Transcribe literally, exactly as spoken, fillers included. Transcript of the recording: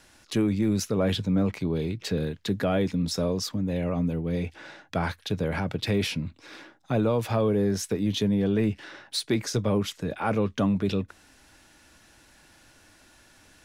do use the light of the Milky Way to, to guide themselves when they are on their way back to their habitation. I love how it is that Eugenia Leigh speaks about the adult dung beetle